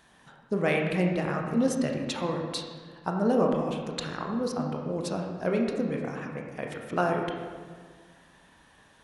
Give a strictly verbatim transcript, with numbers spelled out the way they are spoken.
The rain came down in a steady torrent, and the lower part of the town was under water owing to the river having overflowed.